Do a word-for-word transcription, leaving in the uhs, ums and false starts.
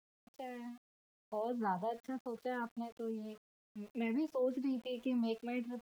अच्छा, बहुत ज़्यादा अच्छा सोचा है आपने तो ये। म मैं भी सोच रही थी कि मेक माई ट्रिप